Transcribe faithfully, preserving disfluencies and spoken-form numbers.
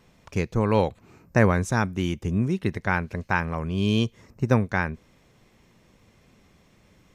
เขตทั่วโลกไต้หวันทราบดีถึงวิกฤตการณ์ต่างๆเหล่านี้ที่ต้องการ